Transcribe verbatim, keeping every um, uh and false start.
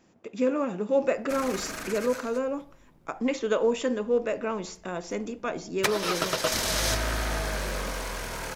yellow lah the whole background is yellow colour lor uh, next to the ocean the whole background is uh sandy part is yellow yellow